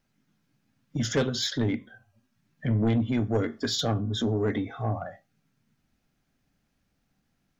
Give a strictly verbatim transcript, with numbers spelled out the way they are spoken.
He fell asleep, and when he awoke the sun was already high.